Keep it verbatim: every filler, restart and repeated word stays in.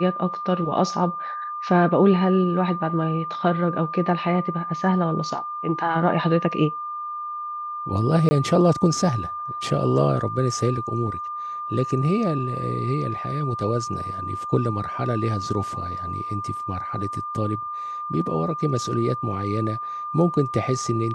أكتر وأصعب، فباقول هل الواحد بعد ما يتخرّج أو كده الحياة هتبقى سهلة والّا صعبة؟ أنت رأي حضرتك إيه؟ والله ان شاء الله تكون سهله، ان شاء الله ربنا يسهل لك امورك. لكن هي ال- هي الحياه متوازنه، يعني في كل مرحله ليها ظروفها. يعني انت في مرحله الطالب بيبقى وراكي مسؤوليات معينه، ممكن تحس ان